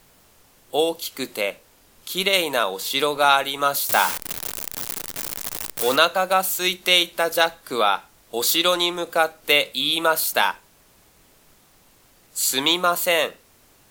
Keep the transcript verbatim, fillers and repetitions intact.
大きくてきれいなお城がありました。お腹が空いていたジャックはお城に向かって言いました。すみません。